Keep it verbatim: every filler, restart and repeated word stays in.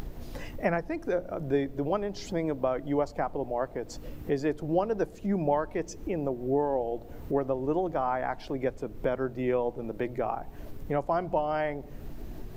And I think the, the, the one interesting thing about U S capital markets is it's one of the few markets in the world where the little guy actually gets a better deal than the big guy. You know, if I'm buying